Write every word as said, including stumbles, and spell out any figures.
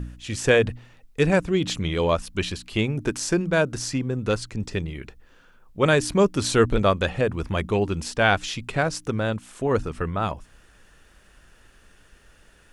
She said, "It hath reached me, O auspicious king, that Sinbad the seaman thus continued. When I smote the serpent on the head with my golden staff, she cast the man forth of her mouth.